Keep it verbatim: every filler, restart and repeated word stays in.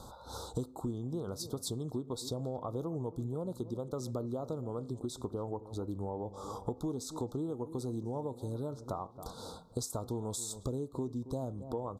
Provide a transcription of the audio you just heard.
e quindi nella situazione in cui possiamo avere un'opinione che diventa sbagliata nel momento in cui scopriamo qualcosa di nuovo, oppure scoprire qualcosa di nuovo che in realtà è stato uno spreco di tempo,